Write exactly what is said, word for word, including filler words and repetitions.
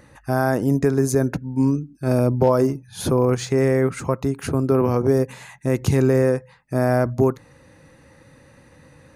intelligent বয়, so সে সঠিক সুন্দরভাবে খেলে বোট